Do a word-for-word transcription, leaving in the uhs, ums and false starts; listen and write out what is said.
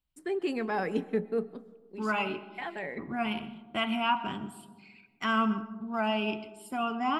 thinking about you. We right. Together. Right. That happens. Um, right. So that